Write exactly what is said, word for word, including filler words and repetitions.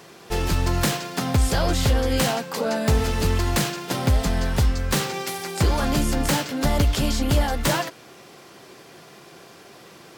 Socially awkward. Do I need some type of medication? Yeah, doc.